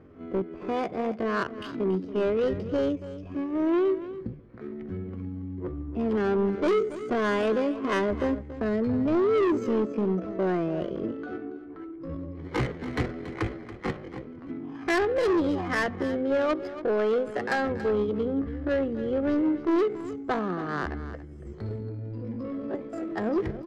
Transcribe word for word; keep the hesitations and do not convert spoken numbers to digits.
the pet adoption carry case tag. And on this side it has a fun maze you can play. How many Happy Meal toys are waiting for you in this box? Let's open